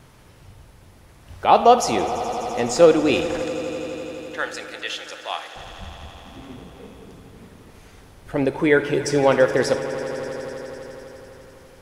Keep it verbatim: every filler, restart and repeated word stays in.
God loves you, and so do we. Terms and conditions apply. From the queer kids who wonder if there's a